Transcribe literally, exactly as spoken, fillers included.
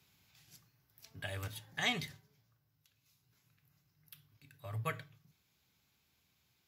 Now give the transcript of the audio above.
diverge and orbit